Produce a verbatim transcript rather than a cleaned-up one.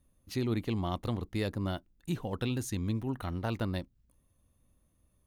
ആഴ്ചയിലൊരിക്കൽ മാത്രം വൃത്തിയാക്കുന്ന ഈ ഹോട്ടലിന്റെ സ്വിമ്മിംഗ് പൂൾ കണ്ടാൽ തന്നെ